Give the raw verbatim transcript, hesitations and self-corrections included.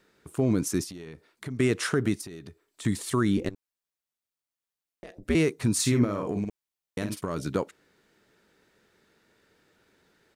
performance this year can be attributed to three, be it consumer or enterprise adoption.